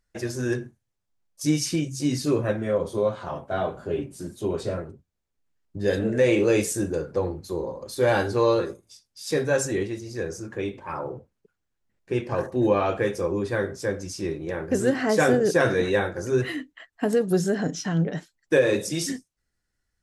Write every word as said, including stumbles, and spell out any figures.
就是机器技术还没有说好到可以制作像人类类似的动作。虽然说现在是有一些机器人是可以跑，可以跑步啊，可以走路像像机器人一样，可是还是像像人一样，可是还是不是很像人。对，机器